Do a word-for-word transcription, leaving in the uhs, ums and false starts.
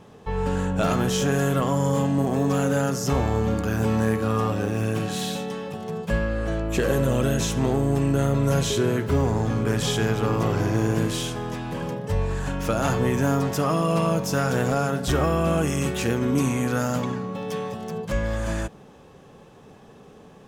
همه شعرام اومد از عمق نگاهش، کنارش موندم نشه گم بشه راهش. فهمیدم تا ته هر جایی که میرم